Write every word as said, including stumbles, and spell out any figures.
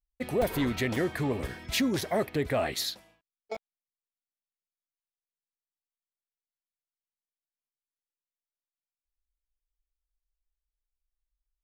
Take refuge in your cooler. Choose Arctic Ice.